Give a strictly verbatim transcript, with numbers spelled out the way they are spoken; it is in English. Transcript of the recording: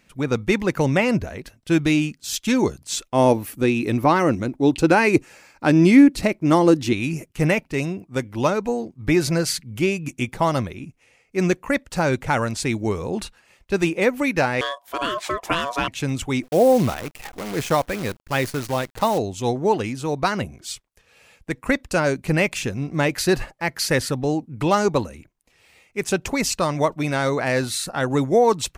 with a biblical mandate to be stewards of the environment. Well, today, a new technology connecting the global business gig economy in the cryptocurrency world to the everyday financial transactions we all make when we're shopping at places like Coles or Woolies or Bunnings. The crypto connection makes it accessible globally. It's a twist on what we know as a rewards